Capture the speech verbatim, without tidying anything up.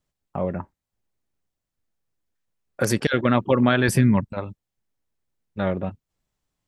ahora. Así que de alguna forma él es inmortal, la verdad.